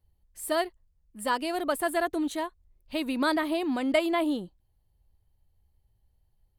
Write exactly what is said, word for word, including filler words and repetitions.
Sir, जागेवर बसा जरा तुमच्या. हे विमान आहे, मंडई नाही!